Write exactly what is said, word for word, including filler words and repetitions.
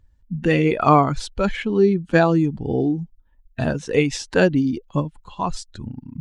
They are especially valuable as a study of costume.